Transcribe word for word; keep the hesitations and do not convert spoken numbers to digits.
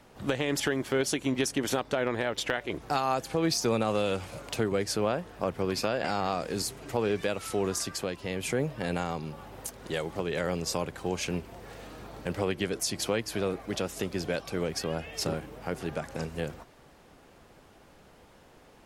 The hamstring, firstly, can you just give us an update on how it's tracking? Uh, it's probably still another two weeks away, I'd probably say. Uh, it's probably about a four to six week hamstring, and um, yeah, we'll probably err on the side of caution and probably give it six weeks, which I, which I think is about two weeks away. So hopefully back then, yeah.